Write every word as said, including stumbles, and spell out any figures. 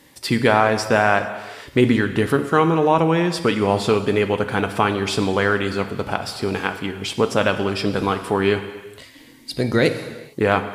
Two guys that maybe you're different from in a lot of ways, but you also have been able to kind of find your similarities over the past two and a half years. What's that evolution been like for you? It's been great. Yeah.